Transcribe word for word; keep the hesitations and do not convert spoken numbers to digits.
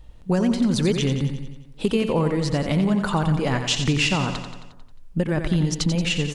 Wellington was rigid. He gave orders that anyone caught in the act should be shot. But Rapine is tenacious.